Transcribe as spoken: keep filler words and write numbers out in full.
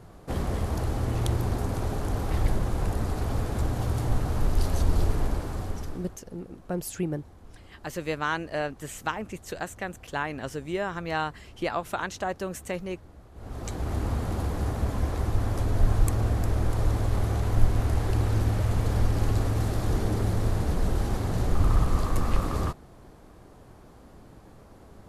Mit ähm, beim Streamen? Also wir waren, äh, das war eigentlich zuerst ganz klein. Also wir haben ja hier auch Veranstaltungstechnik.